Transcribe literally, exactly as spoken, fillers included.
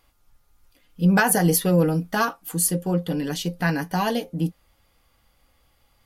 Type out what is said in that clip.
In base alle sue volontà fu sepolto nella città natale di